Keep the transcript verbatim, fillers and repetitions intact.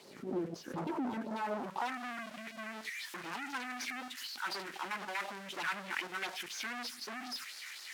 Also mit anderen Worten, wir haben hier ein relativ simples